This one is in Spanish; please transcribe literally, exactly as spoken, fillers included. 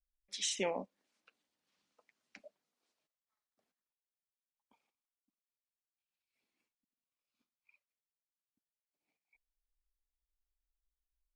muchísimo.